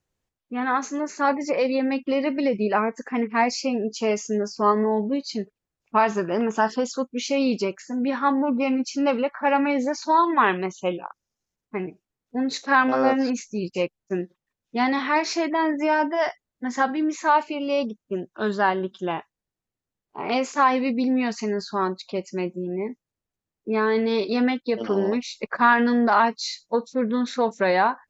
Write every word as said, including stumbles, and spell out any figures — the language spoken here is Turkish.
Yani aslında sadece ev yemekleri bile değil. Artık hani her şeyin içerisinde soğan olduğu için farz edelim. Mesela fast food bir şey yiyeceksin. Bir hamburgerin içinde bile karamelize soğan var mesela. Hani bunu çıkarmalarını Evet. isteyeceksin. Yani her şeyden ziyade mesela bir misafirliğe gittin özellikle. Yani ev sahibi bilmiyor senin soğan tüketmediğini. Yani yemek Hı hı. yapılmış, e, karnın da aç, oturdun sofraya.